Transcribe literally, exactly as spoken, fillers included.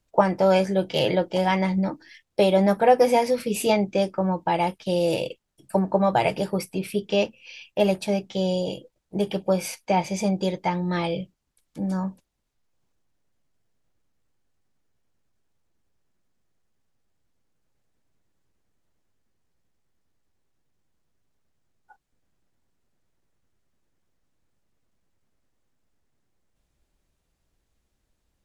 cuánto es lo que, lo que ganas, ¿no? Pero no creo que sea suficiente como para que, como, como para que justifique el hecho de que, de que pues te hace sentir tan mal, ¿no?